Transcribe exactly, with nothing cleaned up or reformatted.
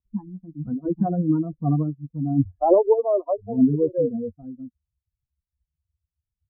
های کلامی من هم سلام عرض میکنم. سلام قربان، حال شما چطوره؟